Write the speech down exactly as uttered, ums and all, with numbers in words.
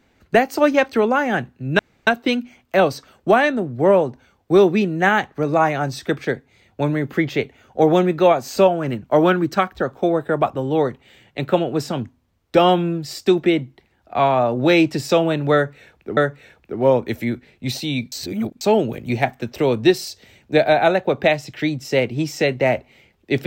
That's all you have to rely on. No, nothing else. Why in the world will we not rely on Scripture when we preach it, or when we go out soul winning, or when we talk to our coworker about the Lord and come up with some dumb, stupid uh, way to soul win where, where, well, if you, you see soul win, you have to throw this. I like what Pastor Creed said. He said that